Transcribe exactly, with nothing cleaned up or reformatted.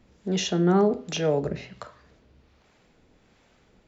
нешенал джеографик